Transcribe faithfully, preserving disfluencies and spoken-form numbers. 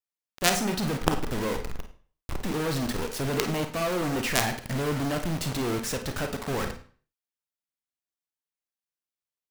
Fasten it to the poop with a rope. Put the oars into it so that it may follow in the track, and there will be nothing to do except to cut the cord.